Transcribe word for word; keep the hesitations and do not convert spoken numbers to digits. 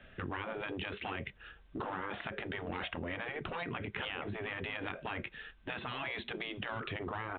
rather than just like grass that can be washed away at any point. Like it kind yeah. of gives you the idea that like this all used to be dirt and grass,